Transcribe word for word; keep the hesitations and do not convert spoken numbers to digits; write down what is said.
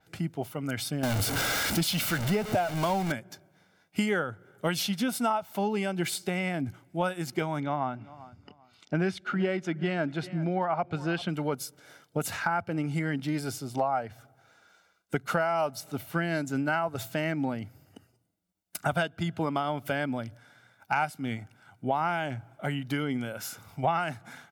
people from their sins? Did she forget that moment here? Or did she just not fully understand what is going on? And this creates, again, just more opposition to what's, what's happening here in Jesus' life. The crowds, the friends, and now the family. I've had people in my own family ask me, why are you doing this? Why,